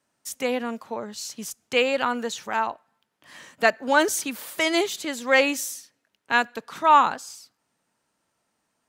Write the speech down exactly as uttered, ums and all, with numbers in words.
stayed on course. He stayed on this route. That once he finished his race at the cross,